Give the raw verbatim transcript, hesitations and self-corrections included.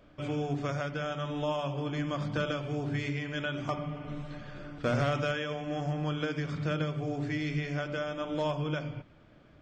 فهدانا الله لما اختلفوا فيه من الحق، فهذا يومهم الذي اختلفوا فيه هدانا الله له.